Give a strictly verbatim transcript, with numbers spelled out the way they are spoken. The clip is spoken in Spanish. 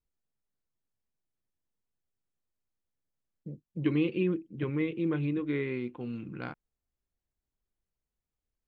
Yo me, i- yo me imagino que con la